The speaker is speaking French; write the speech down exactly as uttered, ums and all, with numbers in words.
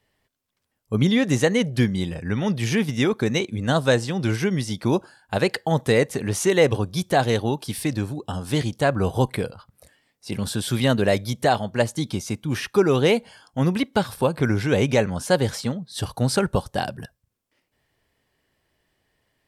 Au milieu des années deux mille, le monde du jeu vidéo connaît une invasion de jeux musicaux, avec en tête le célèbre Guitar Hero qui fait de vous un véritable rocker. Si l'on se souvient de la guitare en plastique et ses touches colorées, on oublie parfois que le jeu a également sa version sur console portable.